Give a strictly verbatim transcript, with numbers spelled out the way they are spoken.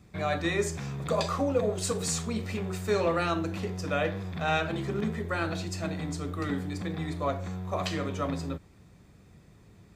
Ideas. I've got a cool little sort of sweeping fill around the kit today, um, and you can loop it round and actually turn it into a groove, and it's been used by quite a few other drummers in the